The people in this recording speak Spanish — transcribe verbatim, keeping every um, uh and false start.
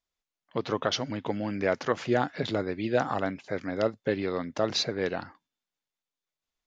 Otro caso muy común de atrofia es la debida a la enfermedad periodontal severa.